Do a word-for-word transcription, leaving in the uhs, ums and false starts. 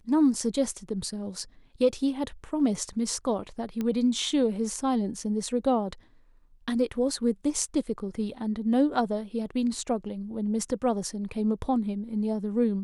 None suggested themselves, yet he had promised Miss Scott that he would ensure his silence in this regard, and it was with this difficulty and no other he had been struggling when Mister Brotherson came upon him in the other room.